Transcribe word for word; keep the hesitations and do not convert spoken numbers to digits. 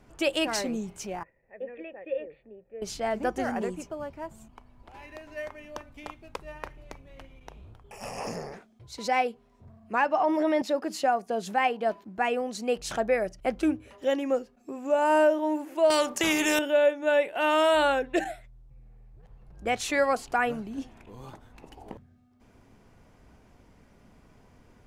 De X Sorry. niet, ja. Ik klik de X niet, dus uh, dat is het niet. Like us? Why does everyone keep attacking me? Ze zei, maar hebben andere mensen ook hetzelfde als wij, dat bij ons niks gebeurt? En toen ren iemand, waarom valt iedereen mij aan? That sure was timely.